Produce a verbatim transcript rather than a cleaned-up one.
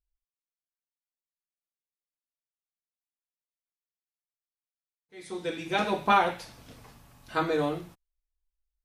Okay, so the ligado part, hammer on.